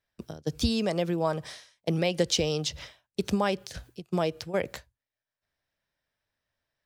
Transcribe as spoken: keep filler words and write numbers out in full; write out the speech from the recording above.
uh, the team and everyone and make the change, it might it might work.